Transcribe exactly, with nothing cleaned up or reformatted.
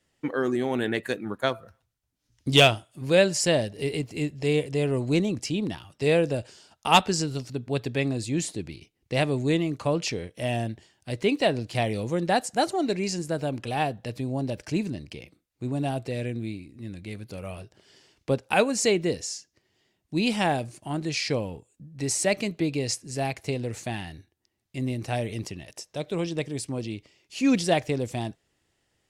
early on and they couldn't recover. Yeah, well said. It, it, it they they're a winning team now. They're the opposite of the, what the Bengals used to be. They have a winning culture, and I think that'll carry over. And that's that's one of the reasons that I'm glad that we won that Cleveland game. We went out there and we, you know, gave it our all. But I would say this. We have on the show the second biggest Zach Taylor fan in the entire internet. Doctor Hoji Dakar Ismoji, huge Zach Taylor fan.